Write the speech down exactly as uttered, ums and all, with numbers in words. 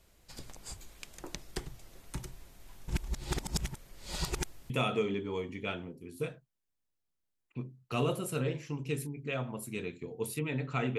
Bir daha da öyle bir oyuncu gelmedi bize. Galatasaray'ın şunu kesinlikle yapması gerekiyor. Osimhen'i kaybetmesi